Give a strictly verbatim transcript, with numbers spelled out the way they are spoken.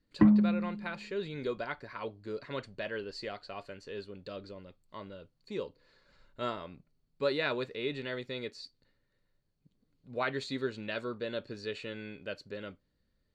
talked about it on past shows. You can go back to how good, how much better the Seahawks offense is when Doug's on the on the field. Um, but yeah, with age and everything, it's wide receiver's never been a position that's been a